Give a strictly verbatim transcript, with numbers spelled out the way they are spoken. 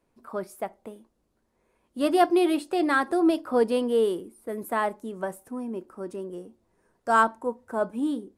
खोज सकते। यदि अपने रिश्ते नातों में खोजेंगे, संसार की वस्तुएं में खोजेंगे, तो आपको कभी